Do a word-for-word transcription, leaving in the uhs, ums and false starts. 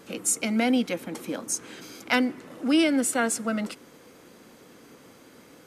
in many different fields. And we in the Status of Women